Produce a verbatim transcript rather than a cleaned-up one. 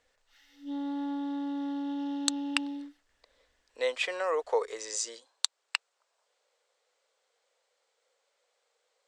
Nantwi no rekɔ edzidzi.